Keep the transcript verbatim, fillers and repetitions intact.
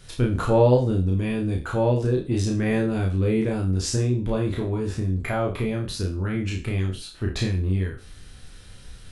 It's been called, and the man that called it is a man I've laid on the same blanket with in cow camps and ranger camps for ten years.